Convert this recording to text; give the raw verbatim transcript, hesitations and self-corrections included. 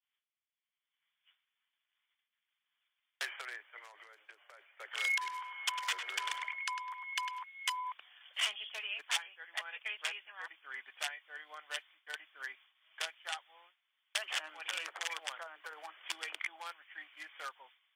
I'll go ahead and dispatch second rescue. Engine thirty-eight, Battalion thirty-one, Rescue thirty-three, Battalion thirty-one, Rescue thirty-three, gunshot wound, twenty-eight twenty-one, two eight two one, retrieve view circle.